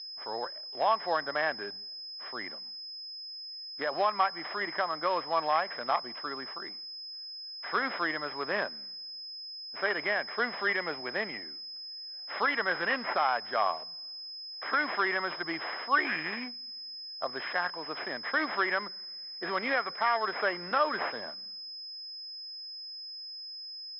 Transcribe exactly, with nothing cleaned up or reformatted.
For longed for and demanded freedom. Yet one might be free to come and go as one likes and not be truly free. True freedom is within. I'll say it again. True freedom is within you. Freedom is an inside job. True freedom is to be free of the shackles of sin. True freedom is when you have the power to say no to sin.